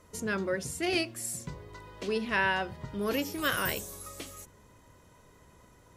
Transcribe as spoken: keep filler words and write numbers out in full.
Number six, we have Morishima Ai.